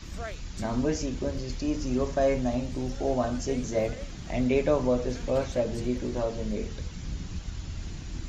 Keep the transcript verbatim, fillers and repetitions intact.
Number sequence is T zero five nine two four one six Z and date of birth is first February two thousand eight.